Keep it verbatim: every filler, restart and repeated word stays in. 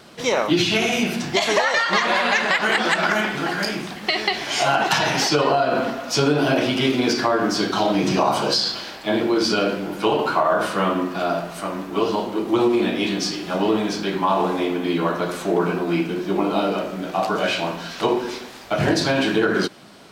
Yeah. You shaved. Yes, I did. Great, great, great. Uh, so, uh, so then uh, he gave me his card and said, "Call me at the office." And it was uh, Philip Carr from uh, from Wilhelmina Agency. Now, Wilhelmina is a big modeling name in New York, like Ford and Elite, but one of the uh, upper echelon. So, appearance manager Derek is